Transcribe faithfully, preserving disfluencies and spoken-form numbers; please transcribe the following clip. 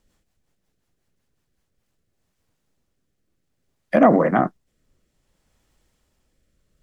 Era buena.